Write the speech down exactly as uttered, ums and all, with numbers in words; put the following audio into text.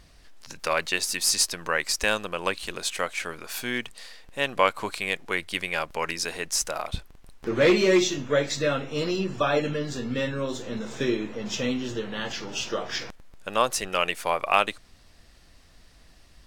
The digestive system breaks down the molecular structure of the food, and by cooking it, we're giving our bodies a head start. The radiation breaks down any vitamins and minerals in the food and changes their natural structure. A nineteen ninety-five article